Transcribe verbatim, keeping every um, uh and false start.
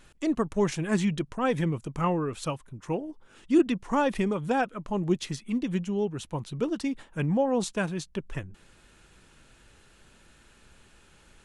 In proportion as you deprive him of the power of self-control, you deprive him of that upon which his individual responsibility and moral status depend.